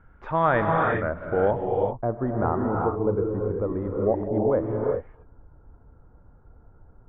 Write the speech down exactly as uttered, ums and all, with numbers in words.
Time, therefore, every man was at liberty to believe what he wished.